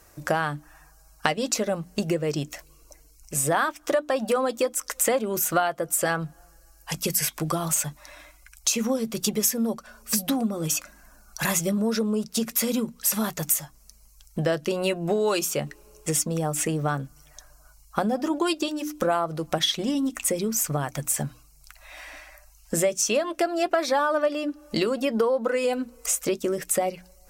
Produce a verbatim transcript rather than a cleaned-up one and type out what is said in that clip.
Ка, а вечером и говорит: «Завтра пойдем, отец, к царю свататься». Отец испугался. «Чего это тебе, сынок, вздумалось? Разве можем мы идти к царю свататься?» «Да ты не бойся», — засмеялся Иван. А на другой день и вправду пошли они к царю свататься. «Зачем ко мне пожаловали, люди добрые?» — встретил их царь.